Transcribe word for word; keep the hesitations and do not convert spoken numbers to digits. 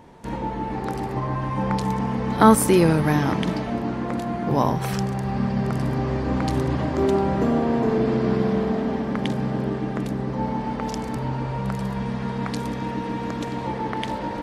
I'll see you around, Wolf.